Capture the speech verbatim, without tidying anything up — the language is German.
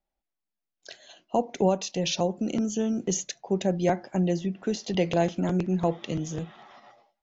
Hauptort der Schauteninseln ist Cota Biak an der Südküste der gleichnamigen Hauptinsel.